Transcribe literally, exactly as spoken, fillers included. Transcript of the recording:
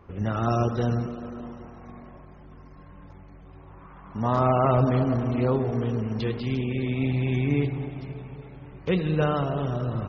ابن آدم ما من يوم جديد إلا